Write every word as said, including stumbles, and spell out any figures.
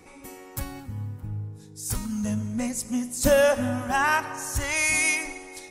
Something makes me turn around and see